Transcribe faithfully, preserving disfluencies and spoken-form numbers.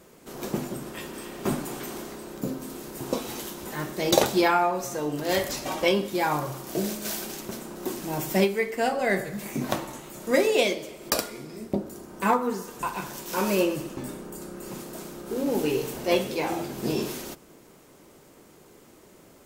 I thank y'all so much. Thank y'all. My favorite color, red. I was, I, I mean, ooh, thank y'all. Yeah.